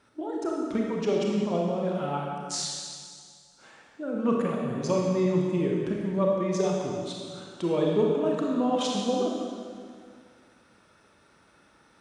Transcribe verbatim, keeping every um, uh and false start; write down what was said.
Why don't people judge me by my acts? You know, look at me as I kneel here picking up these apples. Do I look like a lost woman?